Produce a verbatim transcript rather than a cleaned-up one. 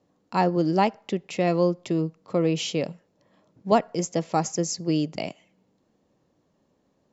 I would like to travel to Croatia. What is the fastest way there?